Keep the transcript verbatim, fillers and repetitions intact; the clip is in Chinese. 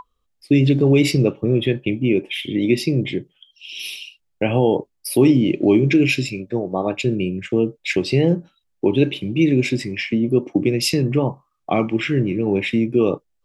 所以这跟微信的朋友圈屏蔽是一个性质。然后，所以我用这个事情跟我妈妈证明说，首先，我觉得屏蔽这个事情是一个普遍的现状，而不是你认为是一个